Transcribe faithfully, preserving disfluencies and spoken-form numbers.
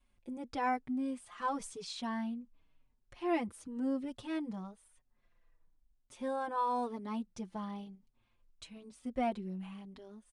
In the darkness houses shine, parents move the candles, till on all the night divine turns the bedroom handles.